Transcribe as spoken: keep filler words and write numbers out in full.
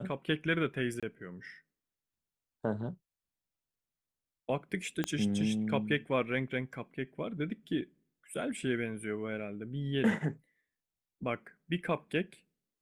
Cupcake'leri de teyze yapıyormuş. Hı hı. Baktık işte çeşit çeşit Hmm. cupcake var, renk renk cupcake var. Dedik ki güzel bir şeye benziyor bu herhalde. Bir yiyelim. Bak bir cupcake